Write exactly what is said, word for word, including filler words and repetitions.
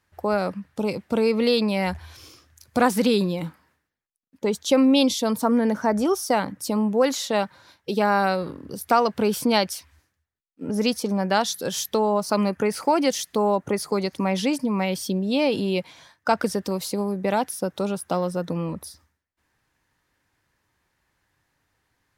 такое проявление прозрения. То есть чем меньше он со мной находился, тем больше я стала прояснять зрительно, да, что, что со мной происходит, что происходит в моей жизни, в моей семье, и как из этого всего выбираться, тоже стала задумываться.